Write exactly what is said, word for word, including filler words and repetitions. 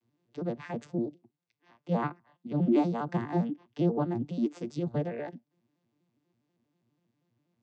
就被排除。第二，永远要感恩给我们第一次机会的人。